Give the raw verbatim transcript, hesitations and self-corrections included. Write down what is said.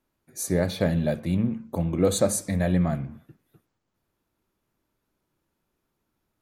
Se halla en latín con glosas en alemán.